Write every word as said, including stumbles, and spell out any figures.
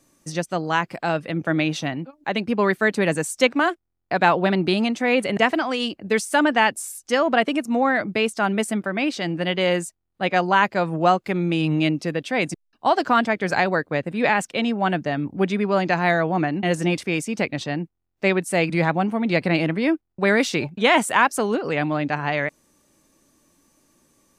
It's just the lack of information. I think people refer to it as a stigma about women being in trades. And definitely there's some of that still, but I think it's more based on misinformation than it is like a lack of welcoming into the trades. All the contractors I work with, if you ask any one of them, would you be willing to hire a woman as an H V A C technician? They would say, do you have one for me? Do you, can I interview? Where is she? Yes, absolutely. I'm willing to hire it.